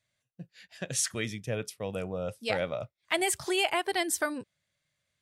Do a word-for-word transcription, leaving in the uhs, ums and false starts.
squeezing tenants for all they're worth yeah. forever. And there's clear evidence from